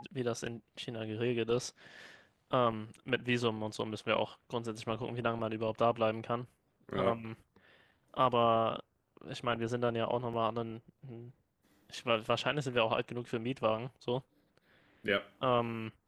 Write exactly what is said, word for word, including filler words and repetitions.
wie das in China geregelt ist. Ähm, mit Visum und so müssen wir auch grundsätzlich mal gucken, wie lange man überhaupt da bleiben kann. Ja. Ähm, aber ich meine, wir sind dann ja auch nochmal an einen, ich, wahrscheinlich sind wir auch alt genug für einen Mietwagen, so. Ja. Ähm,